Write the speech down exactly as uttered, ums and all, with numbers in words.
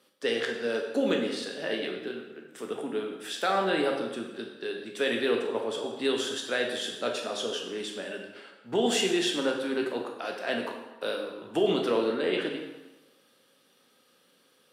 tegen de communisten. Hè. Je, de, voor de goede verstaande, je had natuurlijk de, de, die Tweede Wereldoorlog was ook deels een strijd tussen het nationaal socialisme en het bolsjewisme natuurlijk. Ook uiteindelijk uh, won het Rode Leger. Die